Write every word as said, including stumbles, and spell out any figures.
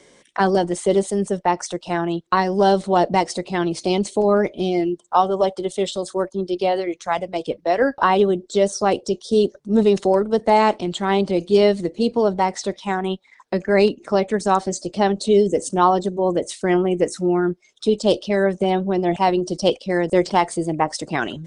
I love the citizens of Baxter County. I love what Baxter County stands for and all the elected officials working together to try to make it better. I would just like to keep moving forward with that and trying to give the people of Baxter County a great collector's office to come to that's knowledgeable, that's friendly, that's warm, to take care of them when they're having to take care of their taxes in Baxter County.